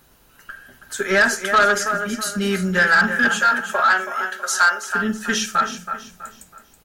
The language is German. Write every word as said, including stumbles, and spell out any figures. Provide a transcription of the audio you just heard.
Zuerst war das Gebiet neben der Landwirtschaft vor allem interessant für den Fischfang.